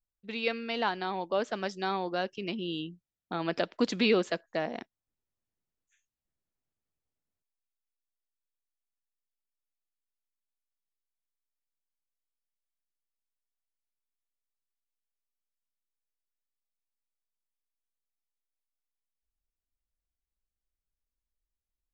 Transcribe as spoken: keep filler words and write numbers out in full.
ब्रियम में लाना होगा और समझना होगा कि नहीं, हाँ, मतलब कुछ भी हो सकता है।